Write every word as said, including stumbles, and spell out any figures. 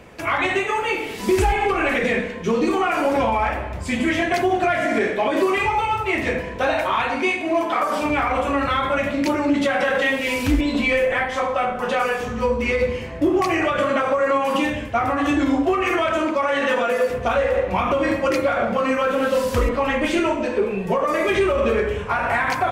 আগে থেকে উনি ডিজাইন করে রেখেছেন, যদি ওনার মনে হয় সিচুয়েশনটা খুব ক্রাইসিসের তবে তো উনি মতামত নিয়েছেন। তাহলে আজকে কোনো কারোর সঙ্গে আলোচনা না করে কি করে উনি চাচ্ছেন যে ইমিডিয়েট এক সপ্তাহ প্রচারের সুযোগ দিয়ে উপনির্বাচনটা করে নেওয়া উচিত? তার মানে যদি উপনির্বাচন করা যেতে পারে তাহলে মাধ্যমিক পরীক্ষা উপনির্বাচনে তো পরীক্ষা অনেক বেশি লোক দেবে, ভোট অনেক বেশি লোক দেবে, আর একটা